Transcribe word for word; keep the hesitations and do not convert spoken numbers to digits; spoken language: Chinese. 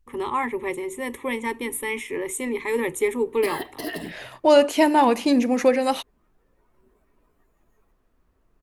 可能二十块钱，现在突然一下变三十了，心里还有点接受不了呢。我的天呐，我听你这么说真的好。